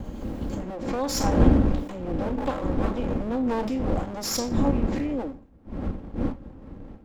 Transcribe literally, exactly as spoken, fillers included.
When you fall silent and you don't talk, nobody, nobody will understand how you feel.